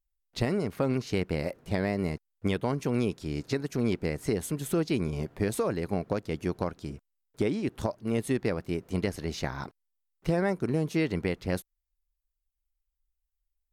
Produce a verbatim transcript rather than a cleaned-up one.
chen feng xie bei tianwan ne nidong zhongyi ki jida zhongyi bei se sumchi soji ni pyoso le gong go ge ju gor ki ge yi to ne zu bei wa de tin de sri sha tianwan gu lön ji ren bei che